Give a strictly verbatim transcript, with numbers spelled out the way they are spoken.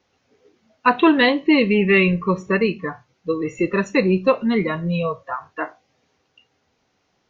Attualmente vive in Costa Rica, dove si è trasferito negli anni ottanta.